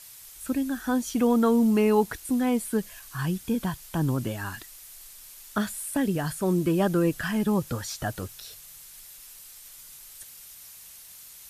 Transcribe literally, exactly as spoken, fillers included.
それが半四郎の運命を覆す相手だったのである。あっさり遊んで宿へ帰ろうとした時、